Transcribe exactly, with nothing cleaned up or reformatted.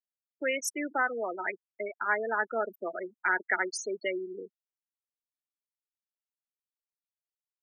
Cwest yw farwolaeth ei ail-agor ddoe ar gais ei deulu.